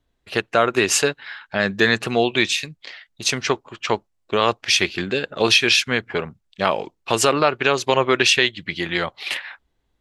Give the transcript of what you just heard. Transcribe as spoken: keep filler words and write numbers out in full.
Marketlerde ise hani denetim olduğu için içim çok çok rahat bir şekilde alışverişimi yapıyorum. Ya o pazarlar biraz bana böyle şey gibi geliyor.